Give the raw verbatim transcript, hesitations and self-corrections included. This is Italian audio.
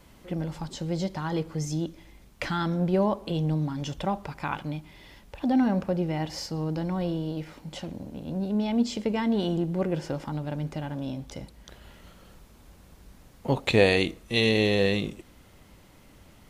me lo faccio vegetale così cambio e non mangio troppa carne. Però da noi è un po' diverso, da noi, cioè, i miei amici vegani il burger se lo fanno veramente raramente. Ok, e